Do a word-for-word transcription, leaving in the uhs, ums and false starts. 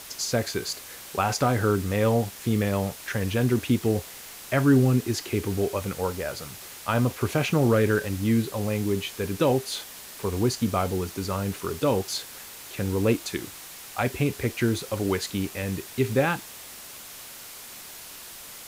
sexist. Last I heard, male, female, transgender people, everyone is capable of an orgasm. I'm a professional writer and use a language that adults, for the Whiskey Bible is designed for adults, can relate to. I paint pictures of a whiskey, and if that